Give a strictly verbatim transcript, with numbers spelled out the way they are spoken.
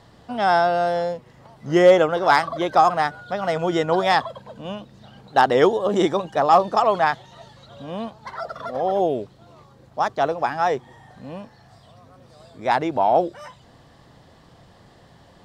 uh, dê luôn nè các bạn, dê con nè, mấy con này mua về nuôi nha. Ừ. Đà điểu ở gì con cà lôi cũng có luôn nè. Ừ. Ồ, quá trời luôn các bạn ơi. Ừ. Gà đi bộ.